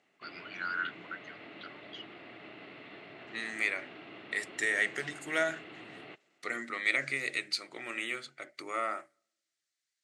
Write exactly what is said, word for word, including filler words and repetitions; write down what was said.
Podemos ir a ver alguna que otros. Mm, Mira, este, hay películas, por ejemplo, mira que en Son como niños actúa